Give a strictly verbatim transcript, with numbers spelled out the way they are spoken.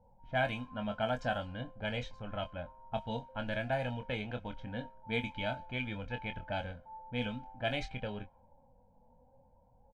Sharing நம்ம கலாச்சாரம்னு கணேஷ் சொல்றாப்ல. அப்போ அந்த ரெண்டாயிரம் முட்டை எங்க போச்சுன்னு வேடிக்கையா கேள்வி ஒன்றை கேட்டிருக்காரு. மேலும் கணேஷ் கிட்ட ஒரு